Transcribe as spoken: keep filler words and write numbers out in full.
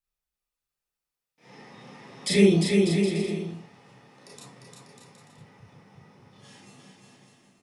Three, three, three, three.